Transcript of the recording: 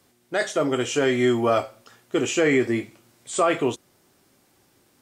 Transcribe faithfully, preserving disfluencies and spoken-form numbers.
Next I'm going to show you uh, going to show you the cycles.